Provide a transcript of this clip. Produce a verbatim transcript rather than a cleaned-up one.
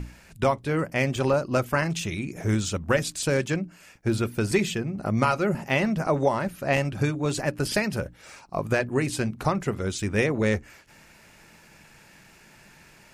Doctor Angela LaFranchi, who's a breast surgeon, who's a physician, a mother and a wife, and who was at the centre of that recent controversy there where